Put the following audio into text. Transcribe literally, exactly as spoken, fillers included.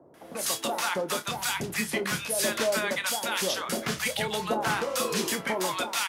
The fact, the fact is you couldn't sell a burger in a fat truck. Think you on the back, you could be on the back.